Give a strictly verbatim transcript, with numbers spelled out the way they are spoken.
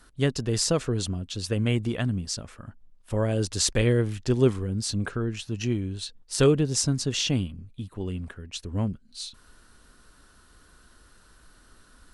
Yet did they suffer as much as they made the enemy suffer. For as despair of deliverance encouraged the Jews, so did a sense of shame equally encourage the Romans.